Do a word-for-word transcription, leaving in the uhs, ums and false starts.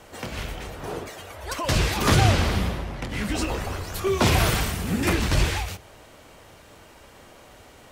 行くぞ。